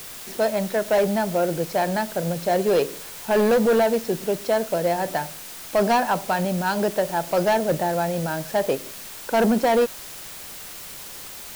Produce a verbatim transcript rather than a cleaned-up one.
એન્ટરપ્રાઇઝના વર્ગ ચારના કર્મચારીઓએ હલ્લો બોલાવી સૂત્રોચ્ચાર કર્યા હતા. પગાર આપવાની માંગ તથા પગાર વધારવાની માંગ સાથે કર્મચારી